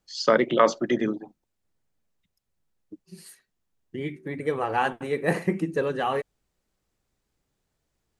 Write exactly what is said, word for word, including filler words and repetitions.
सारी class PT थी उस दिन। पीट पीट के भगा दिए कि चलो जाओ।